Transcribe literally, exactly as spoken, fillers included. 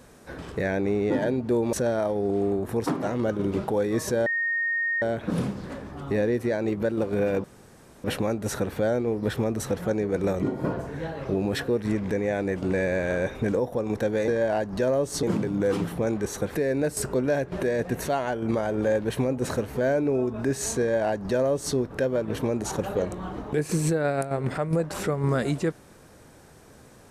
يعني عنده مساحة وفرصة عمل كويسة. يا ريت يعني يبلغ باشمهندس خرفان وباشمهندس خرفان يبلغنا. ومشكور جدا يعني للأخوة المتابعين على الجرس للباشمهندس خرفان. الناس كلها تتفاعل مع الباشمهندس خرفان وتدس على الجرس وتتابع الباشمهندس خرفان. This is uh, Muhammad from uh, Egypt.